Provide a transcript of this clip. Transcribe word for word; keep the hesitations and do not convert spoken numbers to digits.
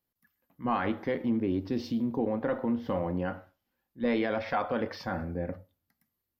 Mike invece si incontra con Sonya: lei ha lasciato Alexander.